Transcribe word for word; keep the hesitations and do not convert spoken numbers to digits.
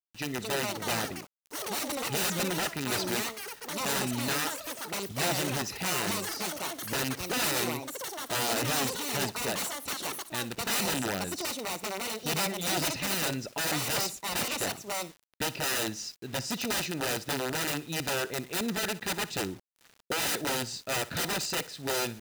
Junior Bird Bobby. He's been working this week on not using his hands when playing uh, his, his play. And the problem was, he didn't use his hands on this touchdown. Because the situation was they were running either an inverted cover two, or it was uh, cover six with